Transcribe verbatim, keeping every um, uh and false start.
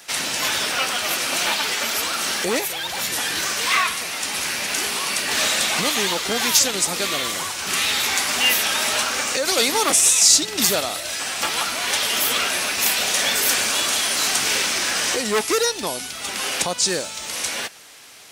え？なんで今攻撃したのに叫んだのよ。え、だから今の審議じゃない。え、避けれんの？立ち。